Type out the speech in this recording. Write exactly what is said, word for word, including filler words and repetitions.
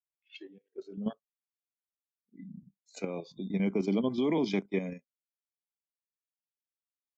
İşte yemek hazırlamak Sağ ol. Yemek hazırlamak zor olacak yani.